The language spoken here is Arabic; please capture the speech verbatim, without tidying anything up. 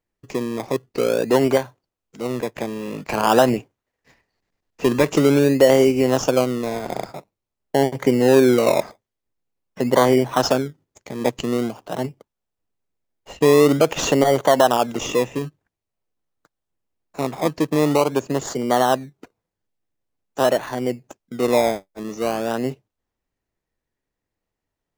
ممكن نحط دونجا. دونجا كان كان عالمي. في الباك اليمين ده هيجي مثلا ممكن نقول إبراهيم حسن، كان باك يمين محترم. في الباك الشمال طبعا عبد الشافي. هنحط اتنين برضه في نفس الملعب، طارق حامد بلا نزاع يعني.